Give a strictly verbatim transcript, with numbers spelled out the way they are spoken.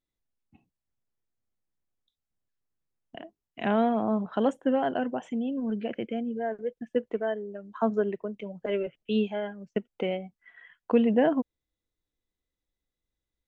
اه اه، خلصت بقى الاربع سنين ورجعت تاني بقى بيتنا، سبت بقى المحافظة اللي كنت مغتربة فيها، وسبت كل ده.